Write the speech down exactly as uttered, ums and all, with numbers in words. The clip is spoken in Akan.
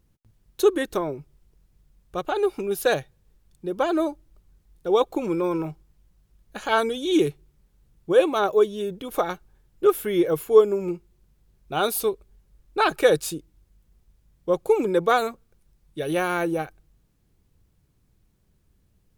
to bi tɔn. Papa no hunu sɛ ne ba no na wakum no no. Ɛha no yie. Wei ma oyi dufa no firi afuo no mu. Nanso na aka akyi. Wakum ne ba no yayaaya.